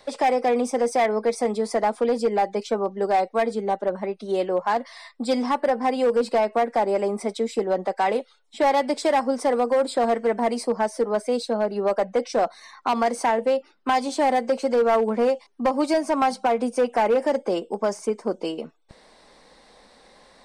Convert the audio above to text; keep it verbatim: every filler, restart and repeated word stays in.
कार्यकारिणी सदस्य अॅडव्होकेट संजीव सदाफुले, जिल्हाध्यक्ष बबलू गायकवाड, जिल्हा प्रभारी टी ए लोहार, जिल्हा प्रभारी योगेश गायकवाड, कार्यालयीन सचिव शिलवंत काळे, शहराध्यक्ष राहुल सर्वगोड, शहर प्रभारी सुहास सुरवसे, शहर युवक अध्यक्ष अमर साळवे, माजी शहराध्यक्ष देवा उघडे, बहुजन समाज पार्टीचे कार्यकर्ते उपस्थित होते.